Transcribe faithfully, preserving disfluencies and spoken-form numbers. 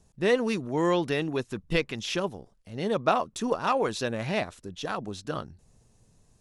Then we whirled in with the pick and shovel, and in about two hours and a half the job was done.